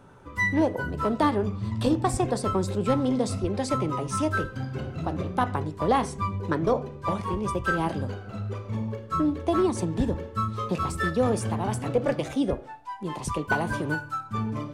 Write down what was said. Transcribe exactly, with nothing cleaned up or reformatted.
Luego me contaron que el Paseto se construyó en mil doscientos setenta y siete, cuando el Papa Nicolás mandó órdenes de crearlo. Tenía sentido. El castillo estaba bastante protegido, mientras que el palacio no.